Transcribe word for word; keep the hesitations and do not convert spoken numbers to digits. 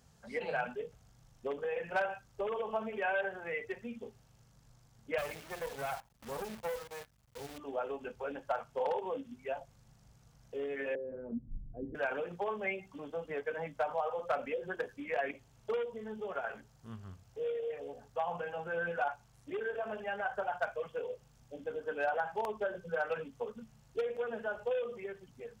bien grande, donde entran todos los familiares de este piso. Y ahí se les da los informes, en un lugar donde pueden estar todo el día. Eh, ahí se les da los informes, incluso si es que necesitamos algo, también se les pide ahí. Todos tienen su horario. Uh-huh. eh, más o menos desde las diez de la mañana hasta las catorce horas. Entonces se le da las cosas y se le dan los informes. Y ahí pueden estar todo el día si quieren.